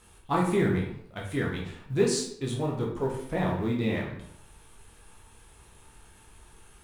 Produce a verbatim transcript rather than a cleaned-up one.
I fear me, I fear me. This is one of the profoundly damned.